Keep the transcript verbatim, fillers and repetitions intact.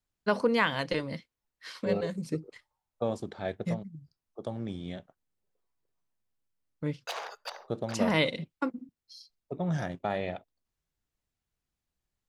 แล้วคุณอย่างอะเจอไหมไม่ก็นั่นสิก็สุดท้ายก็ต้องก็ต้องหนีอ่ะเฮ้ยใช่ก็ต้องแบบก็ต้องหายไปอ่ะ